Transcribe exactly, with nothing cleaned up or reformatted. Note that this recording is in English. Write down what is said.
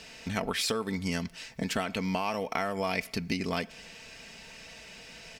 and how we're serving him and trying to model our life to be like